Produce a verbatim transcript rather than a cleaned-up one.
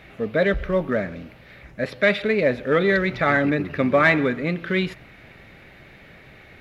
for better programming, especially as earlier retirement combined with increased